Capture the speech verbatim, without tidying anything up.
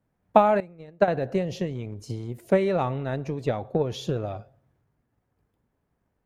八零年代的电视影集《飞狼》男主角过世了。